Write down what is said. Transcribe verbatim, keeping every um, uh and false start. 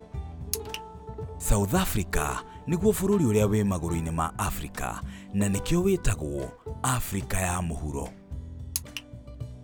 South Africa niguo bũrũri ũrĩa wĩ magũrũ-inĩ ma Africa na nĩkĩo wĩtagwo Africa ya mũhuro.